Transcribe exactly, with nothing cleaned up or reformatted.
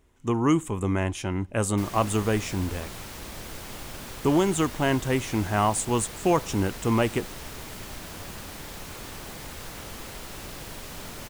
the roof of the mansion as an observation deck. The Windsor Plantation House was fortunate to make it